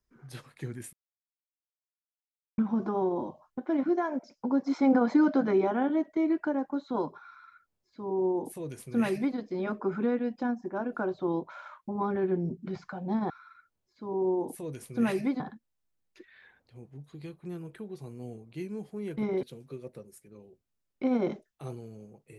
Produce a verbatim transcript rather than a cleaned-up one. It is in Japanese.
状況です。なるほど。やっぱり普段ご自身がお仕事でやられているからこそ、そう、つそうですね。まり美術によく触れるチャンスがあるからそう思われるんですかね。そう、そうですね。つまり美術、でも僕逆にあの、京子さんのゲーム翻訳のええ、土地を伺ったんですけど、ええ、あの、